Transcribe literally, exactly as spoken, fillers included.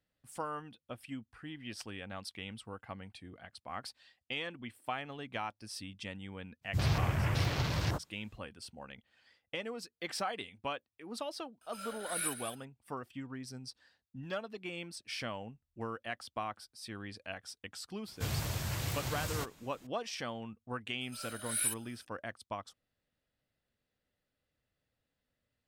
confirmed a few previously announced games were coming to Xbox, and we finally got to see genuine Xbox gameplay this morning. And it was exciting, but it was also a little underwhelming for a few reasons. None of the games shown were Xbox Series X exclusives, but rather what was shown were games that are going to release for Xbox